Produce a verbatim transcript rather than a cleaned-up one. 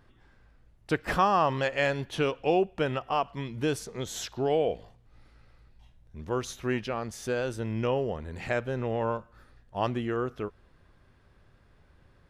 to come and to open up this scroll. In verse three, John says, and no one in heaven or on the earth or